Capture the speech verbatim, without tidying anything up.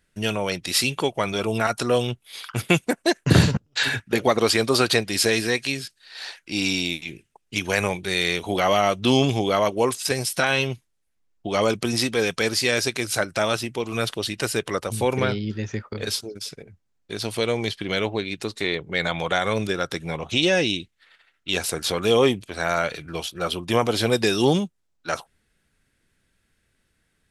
Año noventa y cinco, cuando era un Athlon de cuatrocientos ochenta y seis equis. Y, y bueno, eh, jugaba Doom, jugaba Wolfenstein, jugaba el Príncipe de Persia, ese que saltaba así por unas cositas de plataforma. Increíble ese juego. Eso, es, eh, esos fueron mis primeros jueguitos que me enamoraron de la tecnología y, y hasta el sol de hoy, pues, ah, los, las últimas versiones de Doom las